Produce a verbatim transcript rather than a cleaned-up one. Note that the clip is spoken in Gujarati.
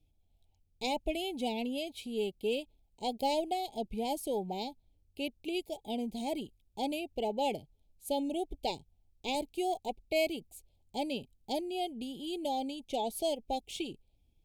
આપણે જાણીએ છીએ કે અગાઉના અભ્યાસોમાં કેટલીક અણધારી અને પ્રબળ સમરૂપતા આર્કિયોપ્ટેરિક્સ અને અન્ય ડીઈનોની ચોસર પક્ષી